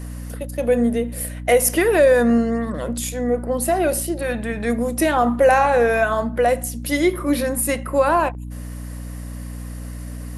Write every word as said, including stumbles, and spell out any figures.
Très très bonne idée. Est-ce que euh, tu me conseilles aussi de, de- de goûter un plat, euh, un plat typique ou je ne sais quoi?